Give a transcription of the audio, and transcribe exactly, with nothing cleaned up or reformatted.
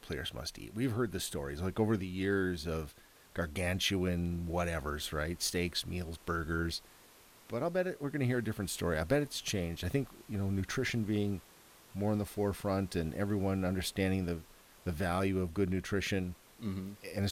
players must eat. We've heard the stories, like over the years of gargantuan whatevers, right? Steaks, meals, burgers. But I'll bet it, we're going to hear a different story. I bet it's changed. I think, you know, nutrition being more in the forefront and everyone understanding the, the value of good nutrition. Mm-hmm. And